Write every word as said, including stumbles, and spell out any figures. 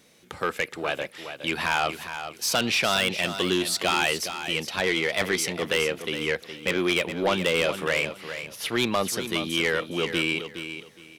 perfect weather. You have sunshine and blue skies the entire year, every single day of the year. Maybe we get one day of rain. Three months of the year will be